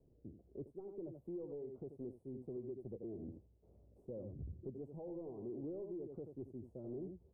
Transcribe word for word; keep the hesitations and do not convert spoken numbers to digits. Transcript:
it's not going to feel very Christmassy till we get to the end. So, but just hold on. It will be a Christmassy sermon.